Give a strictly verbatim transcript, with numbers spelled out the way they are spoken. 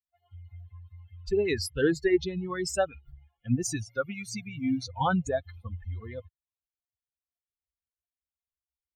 Today is Thursday, January seventh, and this is W C B U's On Deck from Peoria.